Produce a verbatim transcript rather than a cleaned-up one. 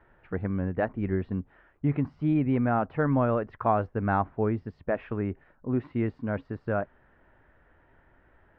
for him and the Death Eaters, and you can see the amount of turmoil it's caused the Malfoys, especially Lucius, Narcissa.